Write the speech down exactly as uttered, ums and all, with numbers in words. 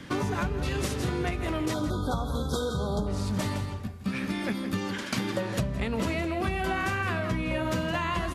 I'm used to making them in the coffee tables. And when will I